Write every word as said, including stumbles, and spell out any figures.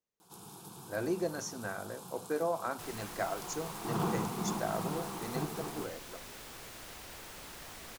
La Lega Nazionale operò anche nel calcio, nel tennis tavolo e nel tamburello.